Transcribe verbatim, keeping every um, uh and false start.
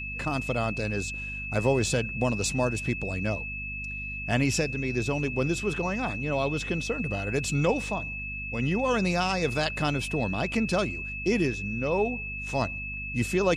confidant and is, I've always said, one of the smartest people I know. And he said to me, there's only, when this was going on, you know, I was concerned about it. It's no fun. When you are in the eye of that kind of storm, I can tell you, it is no fun. You feel like